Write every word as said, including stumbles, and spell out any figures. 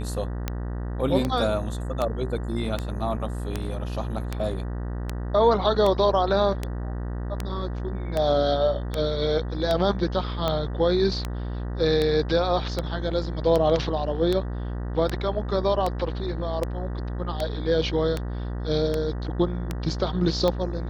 رخيصة. قول لي والله، انت مواصفات عربيتك ايه عشان نعرف ايه ارشح لك حاجة. أول حاجة بدور عليها في إنها تكون آه، آه، الأمان بتاعها كويس. آه، ده أحسن حاجة لازم أدور عليها في العربية. وبعد كده ممكن أدور على الترفيه بقى. عربية ممكن تكون عائلية شوية، آه، تكون تستحمل السفر، لأن